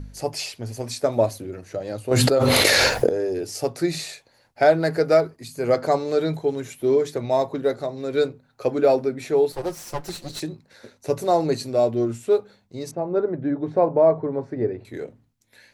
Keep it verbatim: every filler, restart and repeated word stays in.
satış, mesela satıştan bahsediyorum şu an. Yani sonuçta e, satış her ne kadar işte rakamların konuştuğu, işte makul rakamların kabul aldığı bir şey olsa da satış için, satın alma için daha doğrusu insanların bir duygusal bağ kurması gerekiyor.